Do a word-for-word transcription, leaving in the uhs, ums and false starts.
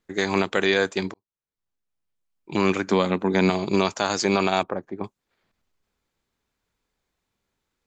que es una pérdida de tiempo, un ritual, porque no, no estás haciendo nada práctico.